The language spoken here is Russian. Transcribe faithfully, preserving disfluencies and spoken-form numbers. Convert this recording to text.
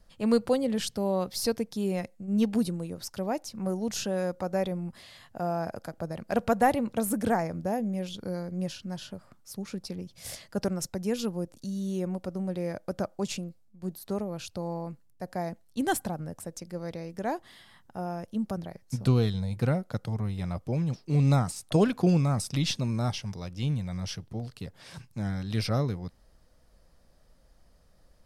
И мы поняли, что все-таки не будем ее вскрывать, мы лучше подарим, э, как подарим, подарим, разыграем, да, меж, э, меж наших слушателей, которые нас поддерживают. И мы подумали, это очень будет здорово, что такая иностранная, кстати говоря, игра э, им понравится. Дуэльная игра, которую, я напомню, у нас, только у нас, лично в нашем владении, на нашей полке э, лежала, и вот